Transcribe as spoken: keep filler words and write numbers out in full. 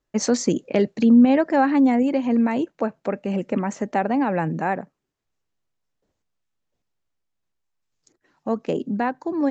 Eso sí, el primero que vas a añadir es el maíz, pues porque es el que más se tarda en ablandar. Ok, va como